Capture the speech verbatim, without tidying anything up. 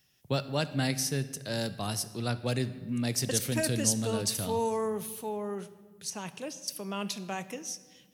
What what makes it uh, bicycle, like what it makes it it's different to a normal hotel? It's purpose-built for for cyclists, for mountain bikers.